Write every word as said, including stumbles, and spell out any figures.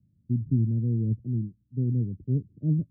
due to never was, I mean, there were no reports of